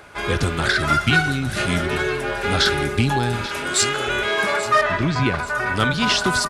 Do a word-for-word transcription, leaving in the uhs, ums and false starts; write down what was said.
Это наши любимые фильмы, наша любимая музыка. Друзья, нам есть что вспомнить.